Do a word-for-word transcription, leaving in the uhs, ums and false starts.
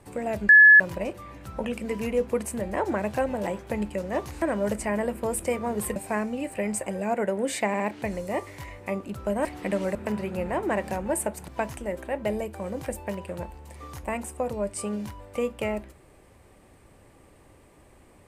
நம்புறேன். உங்களுக்கு இந்த வீடியோ பிடிச்சிருந்தா மறக்காம லைக் பண்ணிக்கோங்க. நம்மளோட சேனலை ஃபர்ஸ்ட் டைமாக விசிட் ஃபேமிலி ஃப்ரெண்ட்ஸ் எல்லாரோடவும் ஷேர் பண்ணுங்கள். அண்ட் இப்போ தான் டவுன்லோட் பண்ணுறீங்கன்னா மறக்காமல் சப்ஸ்கிரைப் பக்கத்தில் இருக்கிற பெல் ஐக்கானும் ப்ரெஸ் பண்ணிக்கோங்க. தேங்க்ஸ் ஃபார் வாட்சிங். Take care.